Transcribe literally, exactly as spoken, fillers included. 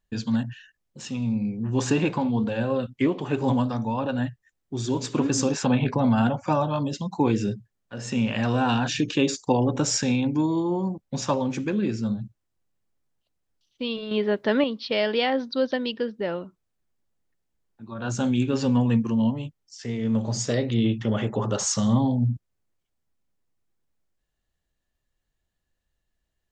mesmo, né? Assim, você reclamou dela, eu tô reclamando agora, né? Os outros Uhum. professores também reclamaram, falaram a mesma coisa. Assim, ela acha que a escola tá sendo um salão de beleza, né? Sim, exatamente. Ela e as duas amigas dela. Agora, as amigas, eu não lembro o nome. Você não consegue ter uma recordação?